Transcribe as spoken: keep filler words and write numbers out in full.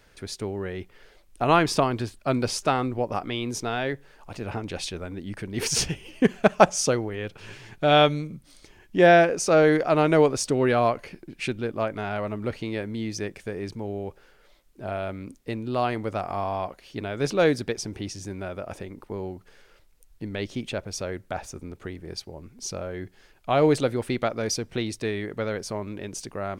to a story. And I'm starting to understand what that means now. I did a hand gesture then that you couldn't even see. That's so weird. Um, yeah, so, and I know what the story arc should look like now. And I'm looking at music that is more um, in line with that arc. You know, there's loads of bits and pieces in there that I think will make each episode better than the previous one. So I always love your feedback though. So please do, whether it's on Instagram